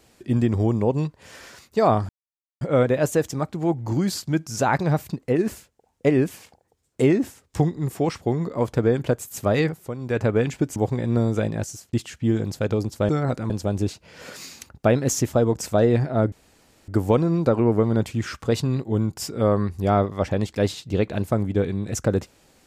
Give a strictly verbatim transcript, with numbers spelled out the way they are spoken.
in den hohen Norden. Ja, äh, der erste F C Magdeburg grüßt mit sagenhaften elf, elf, elf Punkten Vorsprung auf Tabellenplatz zwei von der Tabellenspitze. Wochenende sein erstes Pflichtspiel in zweitausendzwei hat am einundzwanzig beim S C Freiburg zwei äh, gewonnen. Darüber wollen wir natürlich sprechen und ähm, ja, wahrscheinlich gleich direkt anfangen, wieder in eskalativ